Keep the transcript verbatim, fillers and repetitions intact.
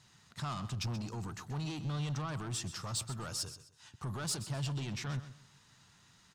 Come to join the over twenty-eight million drivers who trust Progressive. Progressive Casualty Insurance